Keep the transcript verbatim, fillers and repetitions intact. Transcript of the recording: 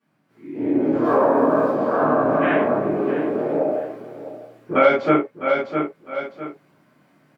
That's it. That's it. That's it.